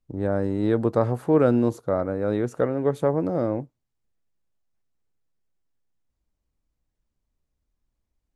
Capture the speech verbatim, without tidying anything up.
E aí eu botava furando nos caras. E aí os caras não gostavam, não.